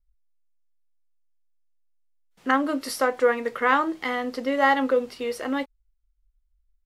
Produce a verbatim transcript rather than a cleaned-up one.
Now I'm going to start drawing the crown, and to do that I'm going to use M I